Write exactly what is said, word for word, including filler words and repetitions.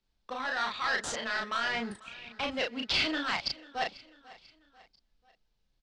guard our hearts and our minds, and that we cannot but